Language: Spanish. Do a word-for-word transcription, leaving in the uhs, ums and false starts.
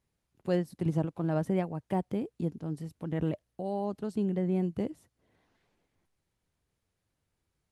Puedes utilizarlo con la base de aguacate y entonces ponerle otros ingredientes